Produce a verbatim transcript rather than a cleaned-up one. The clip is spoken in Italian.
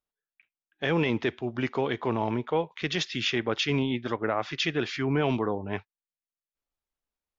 È un ente pubblico economico che gestisce i bacini idrografici del fiume Ombrone.